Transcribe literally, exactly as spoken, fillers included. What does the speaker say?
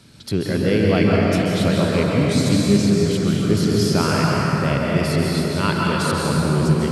To, are they like teach like, okay, if you see this in the screen, this is a sign that this is not just someone who is addicted.